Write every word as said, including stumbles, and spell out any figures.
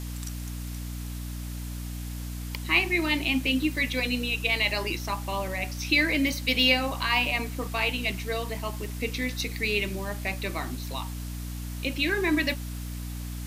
Hi everyone, and thank you for joining me again at Elite Softball R X. Here in this video, I am providing a drill to help with pitchers to create a more effective arm slot. If you remember the